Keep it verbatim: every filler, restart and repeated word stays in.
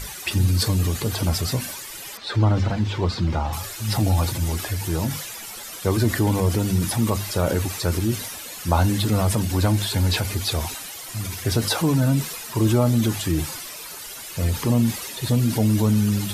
빈손으로 떨쳐나서서 수많은 사람이 죽었습니다. 성공하지도 못했고요. 여기서 교훈을 얻은 선각자, 애국자들이 만주로 나서 무장투쟁을 시작했죠. 그래서 처음에는 부르주아 민족주의 또는 조선봉건